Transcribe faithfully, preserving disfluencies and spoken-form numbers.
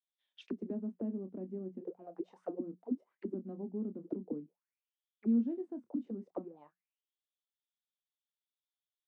что тебя заставило проделать этот многочасовой путь из одного города в другой? Неужели соскучилась по мне?